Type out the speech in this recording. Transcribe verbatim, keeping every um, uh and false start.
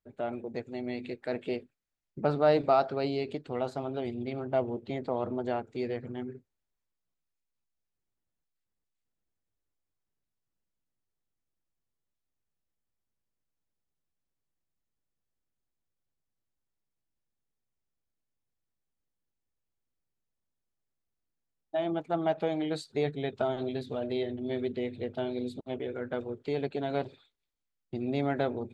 शैतान को देखने में एक एक करके। बस भाई बात वही है कि थोड़ा सा मतलब हिंदी में डब होती है तो और मजा आती है देखने में। नहीं मतलब मैं तो इंग्लिश देख लेता हूँ, इंग्लिश वाली एनिमे भी देख लेता हूँ इंग्लिश में भी अगर डब होती है, लेकिन अगर हिंदी में डब होती